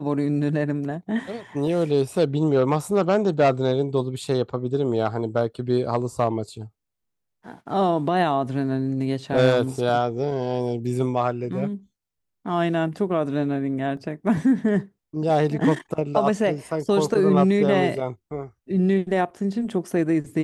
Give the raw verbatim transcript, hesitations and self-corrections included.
favori ünlülerimle. Evet, niye öyleyse bilmiyorum. Aslında ben de bir adrenalin dolu bir şey yapabilirim ya. Hani belki bir halı saha maçı. Aa, bayağı adrenalinli geçer Evet yalnız o. ya, değil mi? Yani bizim mahallede. Hı. Aynen, çok adrenalin gerçekten. Ya helikopterle Ama şey, atlayırsan sonuçta korkudan ünlüyle atlayamayacaksın. Hı. ünlüyle yaptığın için çok sayıda